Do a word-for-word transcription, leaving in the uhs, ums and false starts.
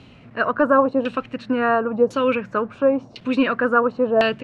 Okazało się, że faktycznie ludzie są, że chcą przyjść. Później okazało się, że